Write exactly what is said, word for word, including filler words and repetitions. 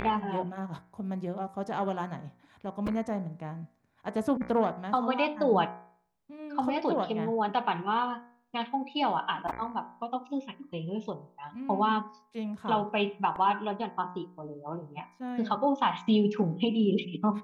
ได้คนเยอะมากอะคนมันเยอะอะเขาจะเอาเวลาไหนเราก็ไม่แน่ใจเหมือนกันอาจจะสุ่มตรวจไหมเขาไม่เขาว่ากันได้ตรวจอืมเขาเขาไม่ได้ตรวจเข้มไม่ตรวจไงงวดแต่ปันว่านักท่องเที่ยวอ่ะอาจจะต้องแบบก็ต้องซื่อสัตย์กับตัวเองด้วยส่วนหนึ่งนะอืมเพราะว่าจริงค่ะเราไปแบบว่าลดหย่อนภาษีเขาแล้วอะไรเงี้ยใช่ คือเขาก็อุตส่าห์ซีลถุงให้ดีเลยเนาะ